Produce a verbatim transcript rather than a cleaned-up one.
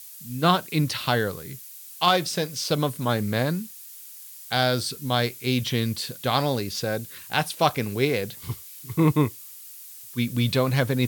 Not entirely. I've sent some of my men. As my agent Donnelly said, that's fucking weird. we we don't have anything